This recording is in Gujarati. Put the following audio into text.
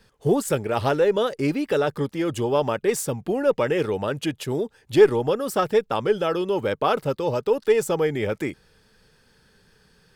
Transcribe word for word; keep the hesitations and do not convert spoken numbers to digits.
હું સંગ્રહાલયમાં એવી કલાકૃતિઓ જોવા માટે સંપૂર્ણપણે રોમાંચિત છું, જે રોમનો સાથે તામિલનાડુનો વેપાર થતો હતો તે સમયની હતી.